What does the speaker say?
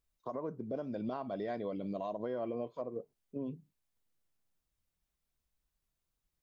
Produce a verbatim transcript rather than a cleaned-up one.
خرجوا الدبانه من المعمل يعني، ولا من العربيه، ولا من الخر؟ مم.